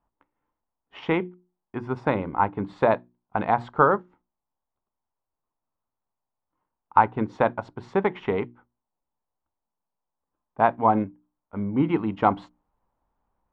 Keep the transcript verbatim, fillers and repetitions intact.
Shape is the same. I can set an S-curve. I can set a specific shape. That one immediately jumps